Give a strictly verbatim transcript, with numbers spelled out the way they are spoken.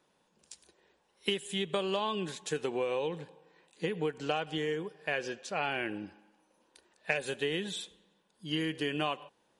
If you belonged to the world, it would love you as its own. As it is, you do not